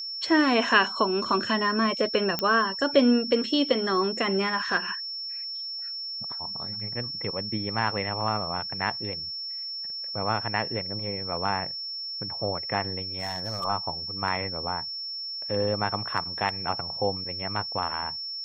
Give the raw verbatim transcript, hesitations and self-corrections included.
ใช่ค่ะของของคณะมายจะเป็นแบบว่าก็เป็นเป็นพี่เป็นน้องกันเนี่ยแหละค่ะอ๋อยังไงก็ถือว่าดีมากเลยนะเพราะว่าแบบว่าคณะอื่นแบบว่าคณะอื่นก็มีแบบว่ามันโหดกันอะไรเงี้ยแล้วแบบว่าของคุณไม้เป็นแบบว่าเออมาขำๆกันเอาสังคมอะไรเงี้ยมากกว่า